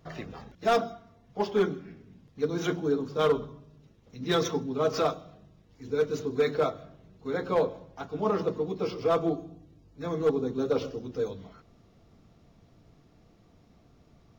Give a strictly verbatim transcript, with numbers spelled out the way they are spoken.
aktivna. Ja poštujem jednu izreku jednog starog indijanskog mudraca iz devetnaestog veka koji je rekao, ako moraš da progutaš žabu, nemoj mnogo da je gledaš, progutaj odmah.